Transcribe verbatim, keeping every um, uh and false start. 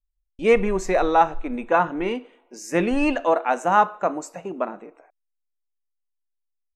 यह भी उसे अल्लाह की निगाह में जलील और अजाब का मुस्तहिक बना देता है।